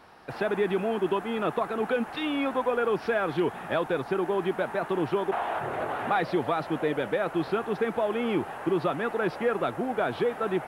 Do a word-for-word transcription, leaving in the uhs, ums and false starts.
Recebe de Edmundo, domina, toca no cantinho do goleiro Sérgio. É o terceiro gol de Bebeto no jogo. Mas se o Vasco tem Bebeto, o Santos tem Paulinho. Cruzamento na esquerda, Guga ajeita de